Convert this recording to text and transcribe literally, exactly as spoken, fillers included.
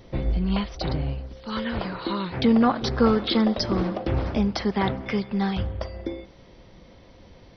than yesterday. Follow your heart. Do not go gentle into that good night.